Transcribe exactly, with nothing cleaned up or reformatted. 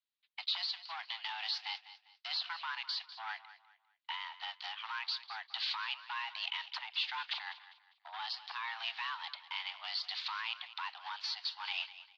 It's just important to notice that this harmonic support, uh, that the harmonic support defined by the M-type structure was entirely valid, and it was defined by the one six one eight